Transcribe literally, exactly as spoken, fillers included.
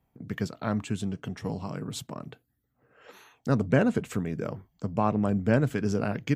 because I'm choosing to control how I respond. Now, the benefit for me, though, the bottom line benefit is that I get